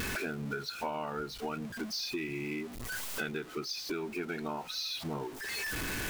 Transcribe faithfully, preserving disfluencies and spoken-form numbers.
pinned as far as one could see, and it was still giving off smoke.